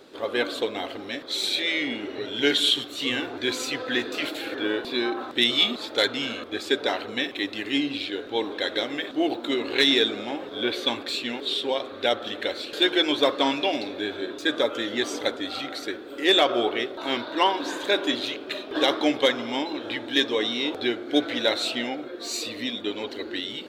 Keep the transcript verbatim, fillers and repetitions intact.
À travers son armée, sur le soutien de supplétifs de ce pays, c'est-à-dire de cette armée que dirige Paul Kagame, pour que réellement les sanctions soient d'application. Ce que nous attendons de cet atelier stratégique, c'est élaborer un plan stratégique d'accompagnement du plaidoyer de population civile de notre pays.